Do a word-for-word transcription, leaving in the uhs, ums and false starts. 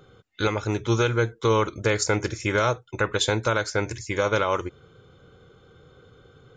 La magnitud del vector de excentricidad representa la excentricidad de la órbita.